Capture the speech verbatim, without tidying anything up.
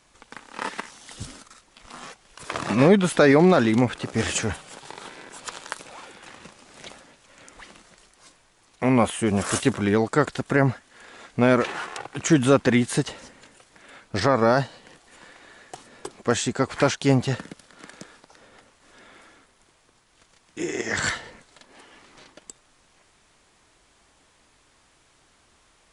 Ну и достаем налимов теперь. Что? У нас сегодня потеплело как-то прям, наверное, чуть за тридцать. Жара. Почти как в Ташкенте. Эх.